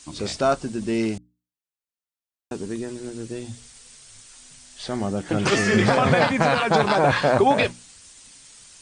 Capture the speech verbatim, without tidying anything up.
Okay. So started the day at the beginning of the day. Some other country. Comunque